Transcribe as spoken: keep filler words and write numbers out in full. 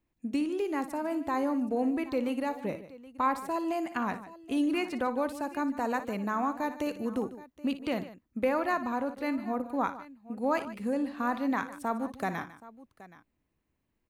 ᱫᱤᱞᱞᱤ ᱱᱟᱥᱟᱣᱮᱱ ᱛᱟᱭᱚᱢ ᱵᱳᱢᱵᱮ ᱴᱮᱞᱤᱜᱨᱟᱯᱷ ᱨᱮ ᱯᱟᱨᱥᱟᱞ ᱞᱮᱱ ᱟᱨ ᱤᱝᱨᱮᱡᱽ ᱰᱚᱜᱚᱨ ᱥᱟᱠᱟᱢ ᱛᱟᱞᱟᱛᱮ ᱱᱟᱣᱟ ᱠᱟᱨᱛᱮ ᱩᱫᱩᱜ ᱢᱤᱫᱴᱟᱝ ᱵᱮᱣᱨᱟ ᱵᱷᱟᱨᱚᱛ ᱨᱮᱱ ᱦᱚᱲ ᱠᱚᱣᱟᱜ ᱜᱚᱡ ᱜᱷᱟᱹᱞ ᱦᱟᱨ ᱨᱮᱱᱟᱜ ᱥᱟᱹᱵᱩᱫ ᱠᱟᱱᱟ ᱾